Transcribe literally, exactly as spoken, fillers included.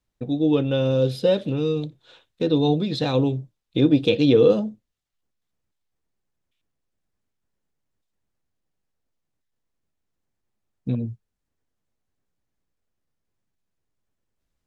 của của bên ờ, sếp nữa, cái tôi không biết sao luôn, kiểu bị kẹt ở giữa. Ừ.